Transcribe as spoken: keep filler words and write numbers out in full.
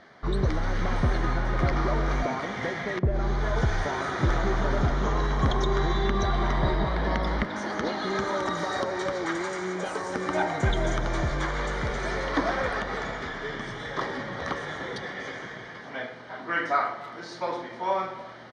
Great time. This is supposed to be fun.